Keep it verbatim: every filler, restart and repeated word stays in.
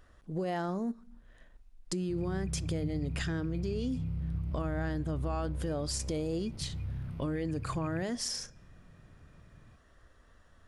Well, do you want to get in a comedy, or on the vaudeville stage, or in the chorus?